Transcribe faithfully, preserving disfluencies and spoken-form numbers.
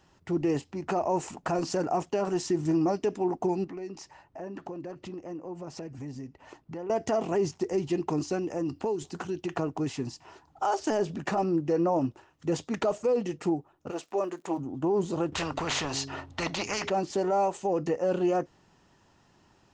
to the Speaker of Council after receiving multiple complaints and conducting an oversight visit. The letter raised urgent concern and posed critical questions. As has become the norm, the Speaker failed to respond to those written questions. The D A Councillor for the area